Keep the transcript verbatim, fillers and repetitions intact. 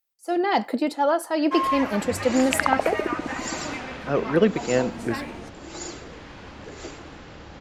So Ned, could you tell us how you became interested in this topic? Uh, it really began, it was